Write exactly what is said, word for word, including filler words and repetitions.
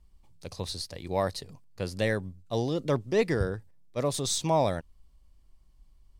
the closest that you are to, because they're a li- they're bigger, but also smaller.